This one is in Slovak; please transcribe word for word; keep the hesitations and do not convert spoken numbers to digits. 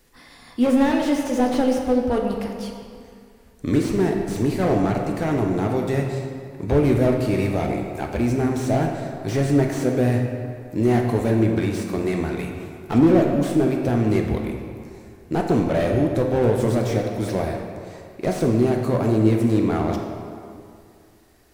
Je známe, že ste začali spolu podnikať. My sme s Michalom Martikánom na vode boli veľkí rivali a priznám sa, že sme k sebe nejako veľmi blízko nemali a milé úsmevy tam neboli. Na tom brehu to bolo zo začiatku zlé. Ja som nejako ani nevnímal,